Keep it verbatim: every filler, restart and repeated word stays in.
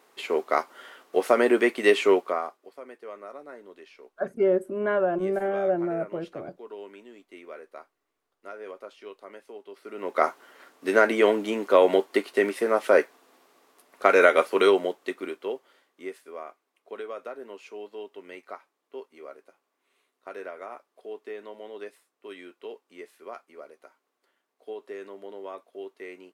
しょうか。収めるべきでしょうか。収めてはならないのでしょうか。Así es, nada, イエスは nada, 彼 nada らの puedes 下 tomar. 心を見抜いて言われた。なぜ私を試そうとするのか。デナリオン銀貨を持ってきてみせなさい。彼らがそれを持ってくると、イエスは、これは誰の肖像と名かと言われた。彼らが皇帝のものですと言うと、イエスは言われた。皇帝のものは皇帝に、